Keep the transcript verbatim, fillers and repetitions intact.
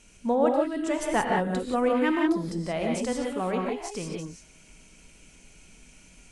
Maud, you addressed that note to Florrie Hamilton today instead of Florrie Hastings.